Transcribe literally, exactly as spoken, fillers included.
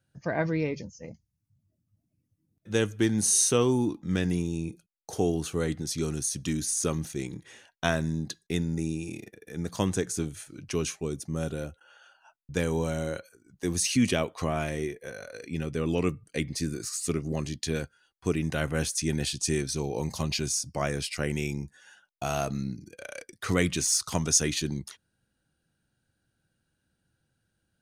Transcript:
for every agency. There have been so many calls for agency owners to do something. And in the in the context of George Floyd's murder, there were there was huge outcry. Uh, you know, there were a lot of agencies that sort of wanted to put in diversity initiatives or unconscious bias training, um, uh, courageous conversation.